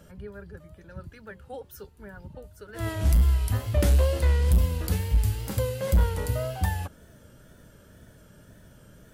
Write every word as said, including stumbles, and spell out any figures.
जागेवर घरी केल्यावरती, बट होप सो मिळावं, होप सो.